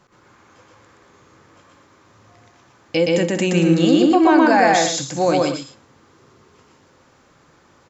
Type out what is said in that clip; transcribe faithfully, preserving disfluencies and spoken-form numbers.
Это ты мне не помогаешь, твой?